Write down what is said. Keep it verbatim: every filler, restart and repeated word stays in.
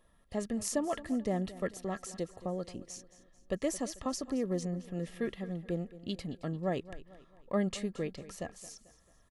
It has been somewhat condemned for its laxative qualities, but this has possibly arisen from the fruit having been eaten unripe, or in too great excess.